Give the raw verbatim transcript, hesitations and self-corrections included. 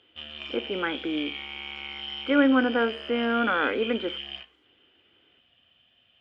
if you might be doing one of those soon, or even just